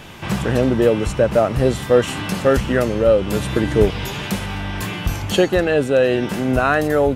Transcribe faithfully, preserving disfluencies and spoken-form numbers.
For him to be able to step out in his first, first year on the road, that's pretty cool. Chicken is a nine-year-old